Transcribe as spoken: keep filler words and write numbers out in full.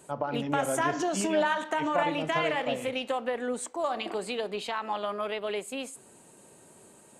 Il passaggio sull'alta moralità era riferito a Berlusconi, così lo diciamo all'onorevole Sisto.